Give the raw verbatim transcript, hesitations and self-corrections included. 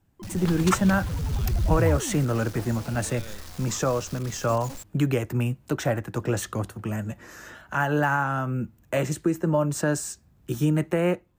Έτσι δημιουργείς ένα ωραίο σύνολο, ρε παιδί μου, το να είσαι μισός με μισό. You get me. Το ξέρετε, το κλασικό αυτό που λένε. Αλλά εσείς που είστε μόνοι σας, γίνεται